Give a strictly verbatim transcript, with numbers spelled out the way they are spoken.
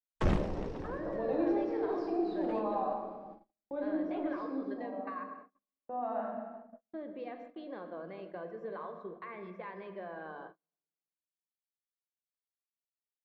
我的那个老鼠了，呃，那个老鼠的对吧？对，是 B F Skinner 的那个，就是老鼠按一下那个